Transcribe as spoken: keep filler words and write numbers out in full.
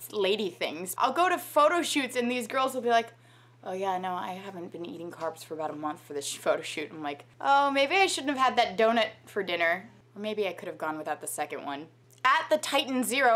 lady things. I'll go to photo shoots and these girls will be like, oh yeah, no, I haven't been eating carbs for about a month for this photo shoot. I'm like, oh, maybe I shouldn't have had that donut for dinner. Or maybe I could have gone without the second one. At the Titan Zero,